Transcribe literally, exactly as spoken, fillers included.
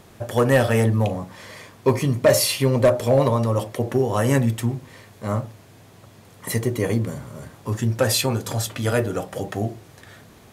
apprenaient réellement. Hein. Aucune passion d'apprendre hein, dans leurs propos, rien du tout. Hein. C'était terrible. Aucune passion ne transpirait de leurs propos.